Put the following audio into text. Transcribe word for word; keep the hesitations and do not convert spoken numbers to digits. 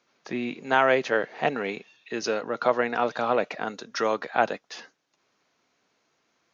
The narrator, Henry, is a recovering alcoholic and drug addict.